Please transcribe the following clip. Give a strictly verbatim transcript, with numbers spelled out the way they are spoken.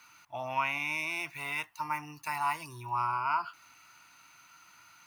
โอ๊ยเพชรทำไมมึงใจร้ายอย่างนี้วะ